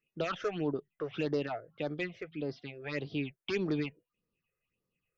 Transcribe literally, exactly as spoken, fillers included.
Dorso moved to Federa Championship Wrestling where he teamed with